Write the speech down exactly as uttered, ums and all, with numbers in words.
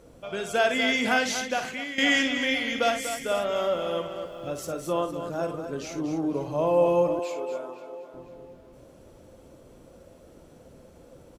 به ذریحش دخیل میبستم، پس از آن غرق شور و حال شدم.